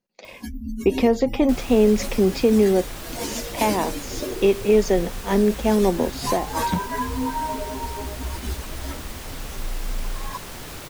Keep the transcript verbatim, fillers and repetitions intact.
Because it contains continuous paths, it is an uncountable set.